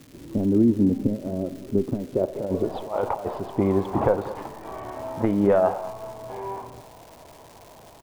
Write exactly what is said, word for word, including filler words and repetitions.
And the reason the, can, uh, the crankshaft turns at twice the speed is because the uh,